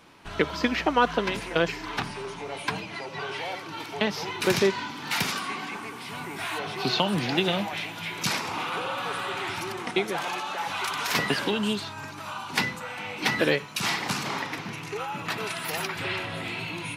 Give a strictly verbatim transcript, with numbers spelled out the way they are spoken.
Eu consigo chamar também, eu acho. É, coisa aí. Você só não desliga, né? Liga. Explode isso. Pera aí.